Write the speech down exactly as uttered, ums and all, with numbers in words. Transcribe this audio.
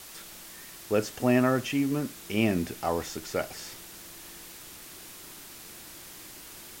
Let's plan our achievement and our success.